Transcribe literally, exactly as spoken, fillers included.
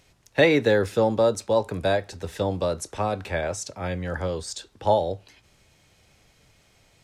Hey there, Film Buds. Welcome back to the Film Buds podcast. I'm your host, Paul.